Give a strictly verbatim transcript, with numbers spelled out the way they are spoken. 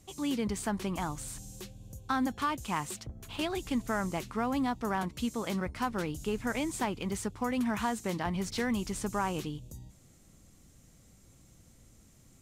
lead into something else. On the podcast, Haley confirmed that growing up around people in recovery gave her insight into supporting her husband on his journey to sobriety.